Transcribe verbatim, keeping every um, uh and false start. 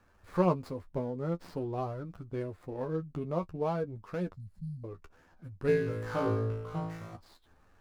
Fronts of bonnets so lined, therefore, do not widen crapen forward and bring the color to contrast.